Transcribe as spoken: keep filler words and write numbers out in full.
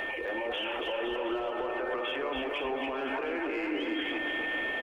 Hemos oído una fuerte explosión, mucho humo en el tren y